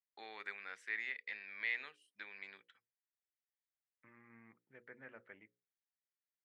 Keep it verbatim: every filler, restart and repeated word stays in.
o de una serie en menos de un minuto? Mm, depende de la película.